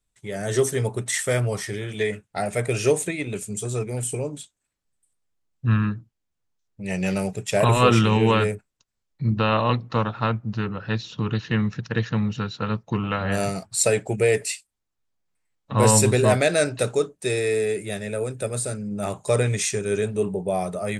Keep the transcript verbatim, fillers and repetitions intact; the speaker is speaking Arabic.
يعني انا جوفري ما كنتش فاهم هو شرير ليه. انا فاكر جوفري اللي في مسلسل جيم اوف ثرونز، امم. يعني انا ما كنتش عارف اه، هو اللي شرير هو ليه. ده اكتر حد بحسه رخم في تاريخ المسلسلات كلها يعني. آه سايكوباتي. اه، بس بالظبط. بالامانه انت كنت، يعني لو انت مثلا هتقارن الشريرين دول ببعض،